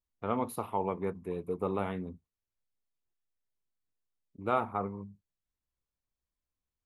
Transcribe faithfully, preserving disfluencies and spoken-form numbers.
كلامك صح والله بجد، ده, ده الله يعينك. لا حرب.